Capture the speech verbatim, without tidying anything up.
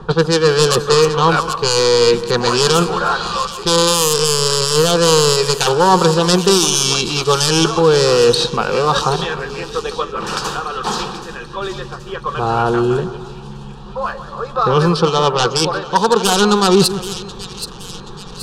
una especie de D L C, ¿no? que, que me dieron, que eh, era de, de Catwoman precisamente, y, y con él pues... Vale, voy a bajar. Vale. Tenemos un soldado por aquí. Ojo porque ahora no me ha visto.